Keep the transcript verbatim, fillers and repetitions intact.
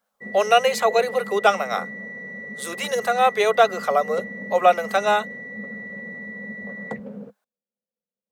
अन्नानै सावगारिफोरखौ दांनाङा। जुदि नोंथाङा बेयाव दागो खालामो, अब्ला नोंथाङा